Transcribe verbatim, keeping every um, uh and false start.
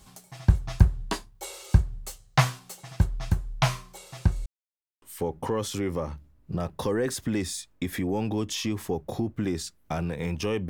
For Cross River, na correct place if you wan go chill for cool place and enjoy